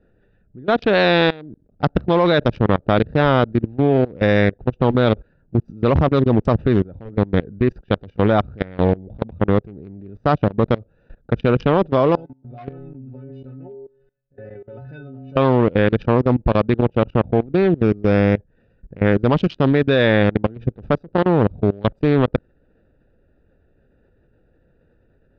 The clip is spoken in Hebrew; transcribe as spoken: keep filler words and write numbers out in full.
בגלל שהטכנולוגיה הייתה שונה, תהליכי הדלבור, כמו שאתה אומר, זה לא חייב להיות גם מוצר פיזי, זה יכול להיות גם דיסק שאתה שולח או מוכר בחנויות עם, עם גרסה שהרבה יותר קשה לשנות, והעולם דברים השתנו, ולכן זה מאפשר לנו לשנות גם פרדיגמות שאנחנו עובדים, וזה זה משהו שתמיד אני מרגיש שתופס אותנו, אנחנו רצים